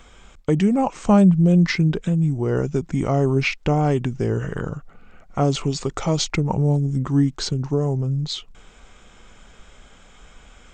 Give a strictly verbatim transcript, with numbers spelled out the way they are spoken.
I do not find mentioned anywhere that the Irish dyed their hair, as was the custom among the Greeks and Romans.